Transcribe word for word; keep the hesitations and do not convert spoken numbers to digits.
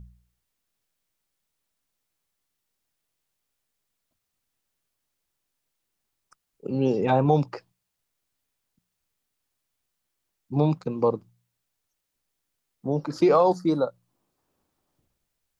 يعني ممكن. ممكن برضه. ممكن في اه وفي لا.